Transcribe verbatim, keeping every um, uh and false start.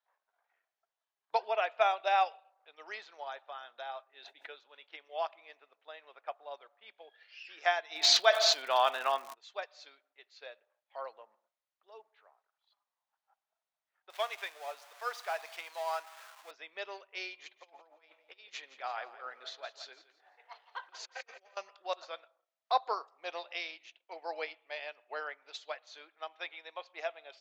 But what I found out, and the reason why I found out, is because when he came walking into the plane with a couple other people, he had a sweatsuit on, and on the sweatsuit it said Harlem Globetrotters. The funny thing was, the first guy that came on was a middle-aged, overweight Asian guy wearing a sweatsuit. The second one was an upper middle-aged, overweight man wearing the sweatsuit, and I'm thinking they must be having a